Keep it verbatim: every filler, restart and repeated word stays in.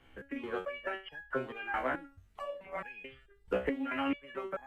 de tinguis de paisatge que ordenaven els barris, de fer una anàlisi del